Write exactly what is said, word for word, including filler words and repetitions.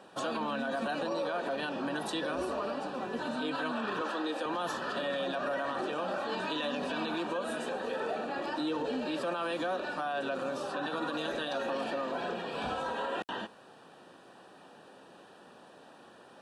Como en la carrera técnica, que había menos chicas, y profundizó más eh, la programación y la dirección de equipos, y hizo una beca para la realización de contenidos de la formación.